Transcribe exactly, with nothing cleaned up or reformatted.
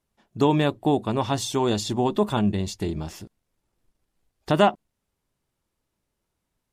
動脈硬化の発症や死亡と関連しています。ただ、